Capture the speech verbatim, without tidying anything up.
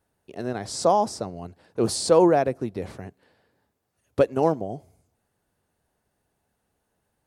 And then I saw someone that was so radically different, but normal.